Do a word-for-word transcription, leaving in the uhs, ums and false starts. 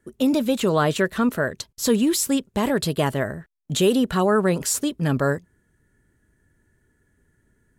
individualize your comfort so you sleep better together. J D Power ranks Sleep Number